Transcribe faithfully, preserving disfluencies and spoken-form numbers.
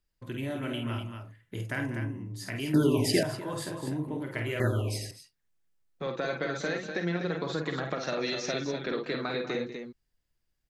oportunidad a lo animado. Están saliendo demasiadas cosas con muy poca calidad de audiencias. Total, pero sabes también otra cosa que me ha pasado y es algo creo que más de